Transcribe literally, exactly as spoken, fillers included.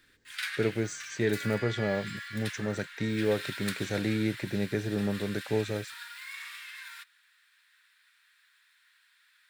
Pero pues si eres una persona mucho más activa, que tiene que salir, que tiene que hacer un montón de cosas,